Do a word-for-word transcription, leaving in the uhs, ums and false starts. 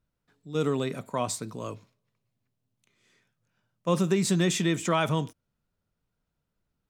literally across the globe. Both of these initiatives drive home